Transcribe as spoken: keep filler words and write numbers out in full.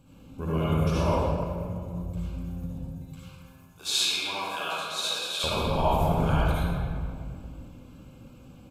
Remote control. The C one thousand says it's all off the back.